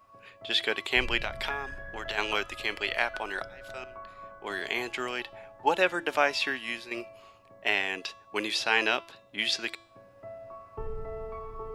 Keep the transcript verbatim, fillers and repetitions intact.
Just go to Cambly dot com or download the Cambly app on your iPhone or your Android, whatever device you're using, and when you sign up, use the